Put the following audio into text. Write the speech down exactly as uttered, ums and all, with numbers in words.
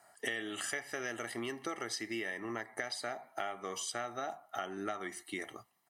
El jefe del regimiento residía en una casa adosada al lado izquierdo.